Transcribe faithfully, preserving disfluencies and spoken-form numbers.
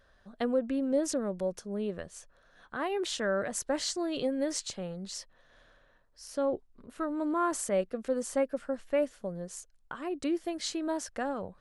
and would be miserable to leave us, I am sure, especially in this change. So, for Mamma's sake and for the sake of her faithfulness, I do think she must go.